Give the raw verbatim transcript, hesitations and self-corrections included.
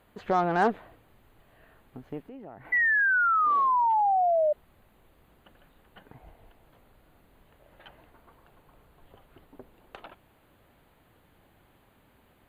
strong enough. Let's see if these are.